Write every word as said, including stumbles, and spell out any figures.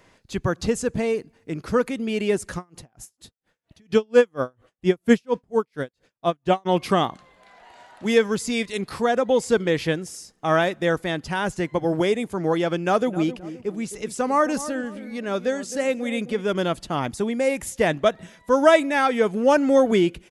to participate in Crooked Media's contest to deliver the official portrait of Donald Trump. We have received incredible submissions, all right? They're fantastic, but we're waiting for more. You have another, another week. week. If we, if some artists are, you know, they're saying we didn't give them enough time, so we may extend. But for right now, you have one more week.